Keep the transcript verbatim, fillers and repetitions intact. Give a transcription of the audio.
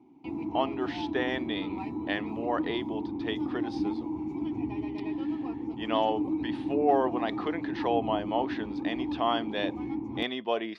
understanding and more able to take criticism. You know, before, when I couldn't control my emotions, anytime that anybody